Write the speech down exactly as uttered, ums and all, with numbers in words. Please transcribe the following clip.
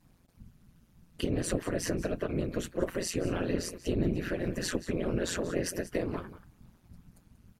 Quienes ofrecen tratamientos profesionales tienen diferentes opiniones sobre este tema.